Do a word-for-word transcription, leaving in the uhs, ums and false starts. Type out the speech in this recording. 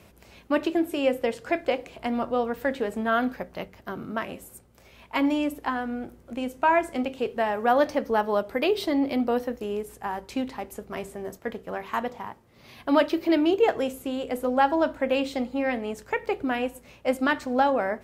What you can see is there's cryptic and what we'll refer to as non-cryptic um, mice. And these, um, these bars indicate the relative level of predation in both of these uh, two types of mice in this particular habitat. And what you can immediately see is the level of predation here in these cryptic mice is much lower